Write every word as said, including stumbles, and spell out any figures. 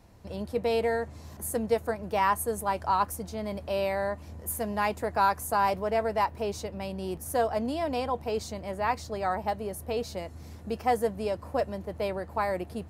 Incubator, some different gases like oxygen and air, some nitric oxide, whatever that patient may need. So a neonatal patient is actually our heaviest patient because of the equipment that they require to keep